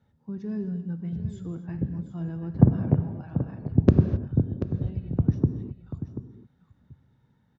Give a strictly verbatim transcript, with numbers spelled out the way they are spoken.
کجای دنیا به این سرعت مطالبات مردم رو برآورده می‌کنن؟ خیلی ناشناسی.